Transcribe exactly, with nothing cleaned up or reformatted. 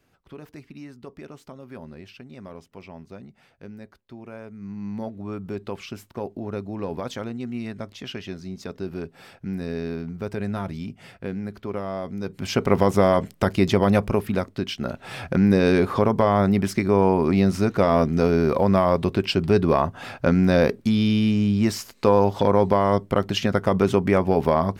które w tej chwili jest dopiero stanowione. Jeszcze nie ma rozporządzeń, które mogłyby to wszystko uregulować, ale niemniej jednak cieszę się z inicjatywy weterynarii, która przeprowadza takie działania profilaktyczne. Choroba niebieskiego języka, ona dotyczy bydła i jest to choroba praktycznie taka bezobjawowa.